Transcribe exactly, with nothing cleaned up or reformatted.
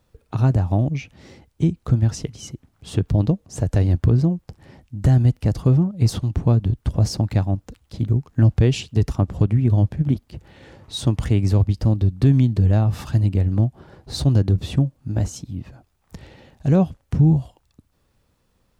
Radarange est commercialisé. Cependant, sa taille imposante d'un mètre quatre-vingts et son poids de trois cent quarante kilos l'empêchent d'être un produit grand public. Son prix exorbitant de deux mille dollars freine également son adoption massive. Alors, pour